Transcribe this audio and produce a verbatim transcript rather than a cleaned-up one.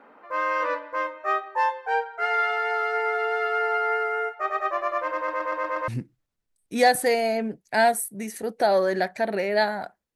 ¿Y hace, has disfrutado de la carrera?